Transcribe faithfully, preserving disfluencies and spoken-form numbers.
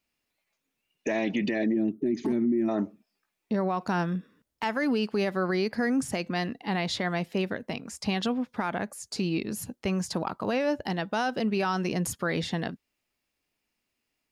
Thank you, Danielle. Thanks for having me on. You're welcome. Every week we have a recurring segment and I share my favorite things, tangible products to use, things to walk away with, and above and beyond the inspiration of